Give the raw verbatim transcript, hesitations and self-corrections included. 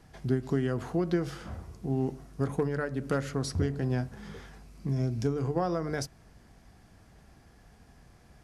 до якої я входив у Верховній Раді першого скликання, делегувала мене